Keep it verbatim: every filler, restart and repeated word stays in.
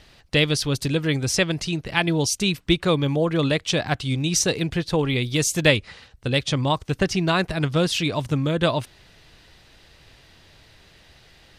Davis was delivering the seventeenth annual Steve Biko Memorial Lecture at UNISA in Pretoria yesterday. The lecture marked the thirty-ninth anniversary of the murder of